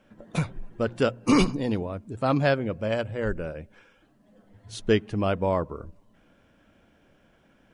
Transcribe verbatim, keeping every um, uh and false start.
But uh, anyway, if I'm having a bad hair day, speak to my barber.